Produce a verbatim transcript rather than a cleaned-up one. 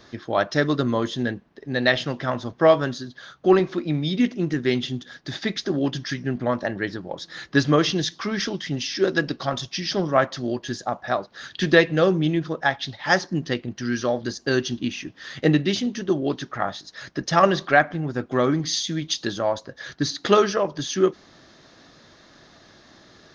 before. I tabled a motion in, in the National Council of Provinces calling for immediate intervention to fix the water treatment plant and reservoirs. This motion is crucial to ensure that the constitutional right to water is upheld. To date, no meaningful action has been taken to resolve this urgent issue. In addition to the water crisis, the town is grappling with a growing sewage disaster. The closure of the sewer